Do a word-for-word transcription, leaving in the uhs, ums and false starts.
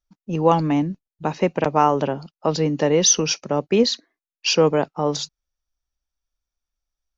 Igualment, va fer prevaldre els interessos propis sobre els